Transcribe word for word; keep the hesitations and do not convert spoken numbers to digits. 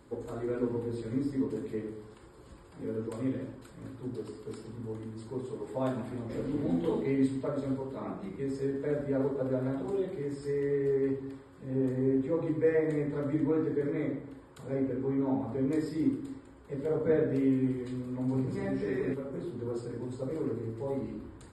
a livello professionistico, perché a livello giovanile eh, tu questo, questo tipo di discorso lo fai, ma fino a un certo punto, che i risultati sono importanti, che se perdi la colpa dell'allenatore, che se eh, giochi bene, tra virgolette per me, magari per voi no, ma per me sì, e però perdi, non vuol dire niente, e per questo devo essere consapevole che poi